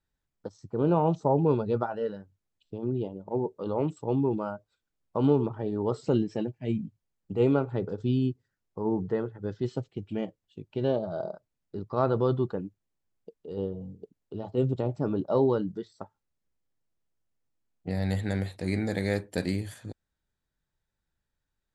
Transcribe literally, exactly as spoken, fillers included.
بس كمان العنف عمره ما جاب عدالة. فاهمني؟ يعني عمر العنف عمره ما عمره ما هيوصل لسلام حقيقي. دايما هيبقى فيه حروب، دايما هيبقى فيه سفك دماء. عشان كده القاعدة برضو كان آه، الأهداف بتاعتها من الأول مش صح. يعني احنا محتاجين نراجع التاريخ